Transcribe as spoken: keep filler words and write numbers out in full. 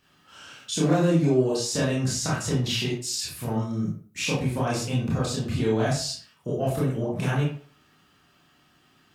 So whether you're selling satin sheets from Shopify's in-person P O S or offering organic